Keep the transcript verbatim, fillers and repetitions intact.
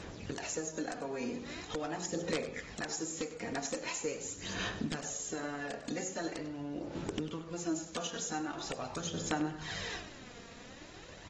الاحساس بالابويه هو نفس التراك، نفس السكه، نفس الاحساس، بس آه لسه لانه دول مثلا ستاشر سنه او سبعتاشر سنه